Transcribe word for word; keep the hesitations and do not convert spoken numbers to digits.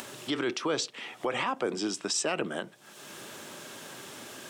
give it a twist. What happens is the sediment